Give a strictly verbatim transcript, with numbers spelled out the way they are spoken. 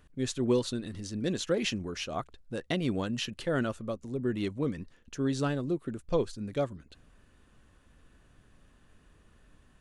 Mister Wilson and his administration were shocked that anyone should care enough about the liberty of women to resign a lucrative post in the government.